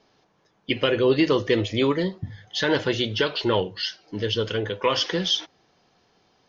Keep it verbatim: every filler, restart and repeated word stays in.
I per gaudir del temps lliure s'han afegit jocs nous, des de trencaclosques.